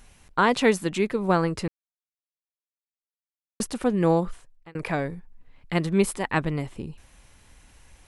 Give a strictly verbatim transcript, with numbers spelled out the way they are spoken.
I chose the Duke of Wellington, Christopher North and Co, and Mister Abernethy.